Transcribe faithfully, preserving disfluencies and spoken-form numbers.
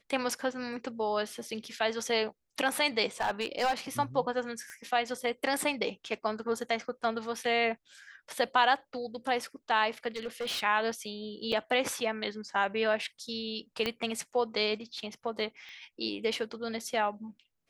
tem músicas muito boas, assim, que faz você transcender, sabe? Eu acho que são uhum. poucas as músicas que faz você transcender, que é quando você tá escutando, você, você para tudo pra escutar e fica de olho fechado, assim, e aprecia mesmo, sabe? Eu acho que, que ele tem esse poder, ele tinha esse poder e deixou tudo nesse álbum.